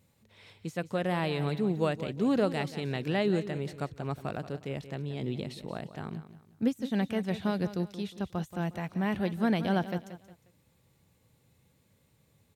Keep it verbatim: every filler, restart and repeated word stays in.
Hisz akkor rájön, hogy ú, volt egy durrogás, én meg leültem, és kaptam a falatot érte, milyen ügyes voltam. Biztosan a kedves hallgatók is tapasztalták már, hogy van egy alapvető